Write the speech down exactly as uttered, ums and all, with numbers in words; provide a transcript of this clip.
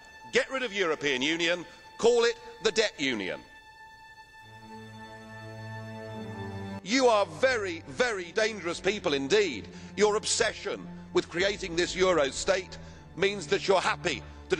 Get rid of European Union, call it the debt union. You are very, very dangerous people indeed. Your obsession with creating this Euro state means that you're happy to